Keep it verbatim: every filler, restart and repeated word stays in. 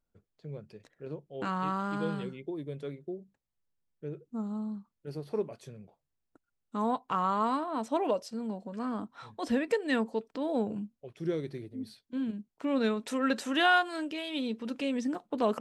친구한테. 그래서 어 이, 이건 아, 여기고 이건 저기고 그래서, 아, 그래서 서로 맞추는 거. 어, 아, 서로 맞추는 거구나. 음. 어, 재밌겠네요, 그것도. 어, 둘이 하기 되게 음, 재밌어. 음, 그러네요. 둘, 원래 둘이 하는 게임이, 보드게임이 생각보다